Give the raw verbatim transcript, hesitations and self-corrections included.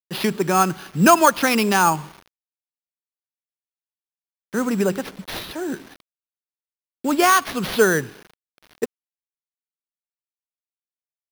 shoot the gun. No more training now. Everybody would be like, that's absurd. Well, yeah, it's absurd.